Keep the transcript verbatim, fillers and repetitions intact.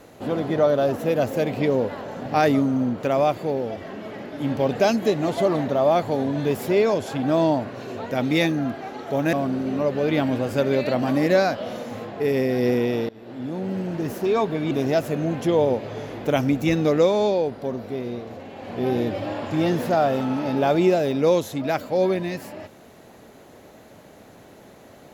Yo le quiero agradecer a Sergio, hay un trabajo importante, no solo un trabajo, un deseo, sino también poner, no, no lo podríamos hacer de otra manera, eh, y un deseo que vi desde hace mucho transmitiéndolo porque eh, piensa en, en la vida de los y las jóvenes